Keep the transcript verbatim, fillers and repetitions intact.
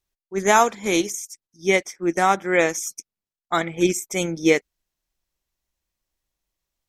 Without haste, yet without rest, unhasting yet.